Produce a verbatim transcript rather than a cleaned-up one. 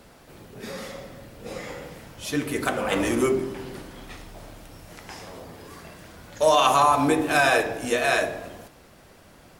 shilkii ka dhacay Nairobi oo ahaa mid aad iyo aad